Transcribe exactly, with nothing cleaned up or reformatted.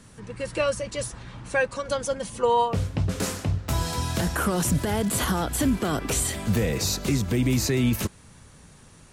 Because girls, they just throw condoms on the floor. Across beds, hearts and bucks. This is B B C